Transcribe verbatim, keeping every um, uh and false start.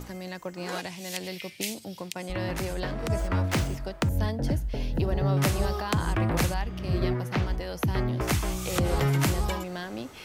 También la coordinadora general del COPIN, un compañero de Río Blanco que se llama Francisco Sánchez. Y bueno, hemos venido acá a recordar que ya han pasado más de dos años eh, del asesinato de mi mami